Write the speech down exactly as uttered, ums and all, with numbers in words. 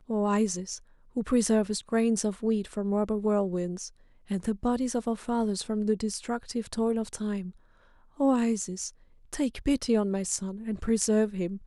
O Isis, who preservest grains of wheat from robber whirlwinds, and the bodies of our fathers from the destructive toil of time, O Isis, take pity on my son, and preserve him,